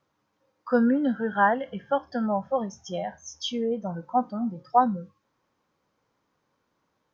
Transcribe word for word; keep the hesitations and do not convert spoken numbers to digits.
Commune rurale et fortement forestière située dans le canton des Trois Monts.